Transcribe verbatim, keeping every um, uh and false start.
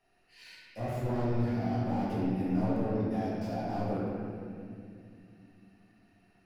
F one uh, back in, in Melbourne at uh, Albert